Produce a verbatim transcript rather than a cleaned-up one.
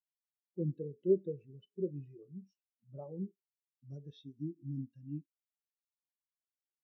Contra totes les previsions, Brown va decidir mantenir